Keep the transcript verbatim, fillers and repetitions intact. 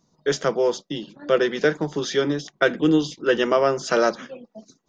esta voz y, para evitar confusiones, algunos la llamaban Salada.